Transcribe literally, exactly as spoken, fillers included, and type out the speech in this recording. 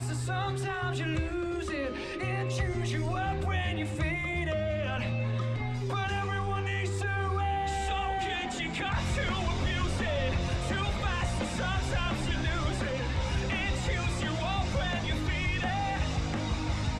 So sometimes you lose it, it chews you up when you fade it. But everyone needs to wait. So get you got to abuse it too fast. So sometimes you lose it, it chews you up when you fade it.